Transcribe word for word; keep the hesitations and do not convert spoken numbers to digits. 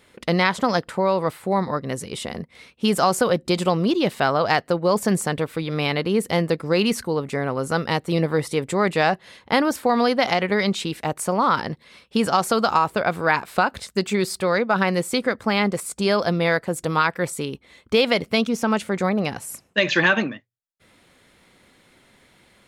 a national electoral reform organization. He's also a digital media fellow at the Wilson Center for Humanities and the Grady School of Journalism at the University of Georgia, and was formerly the editor-in-chief at Salon. He's also the author of Rat Fucked, the true story behind the secret plan to steal America's democracy. David, thank you so much for joining us. Thanks for having me.